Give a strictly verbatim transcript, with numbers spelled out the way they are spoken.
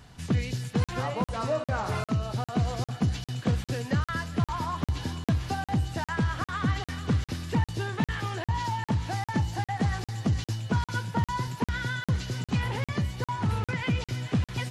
La boca a boca.